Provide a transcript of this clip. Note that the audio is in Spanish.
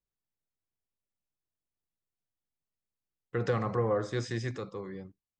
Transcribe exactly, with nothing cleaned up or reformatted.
Pero te van a probar sí o sí si está todo bien.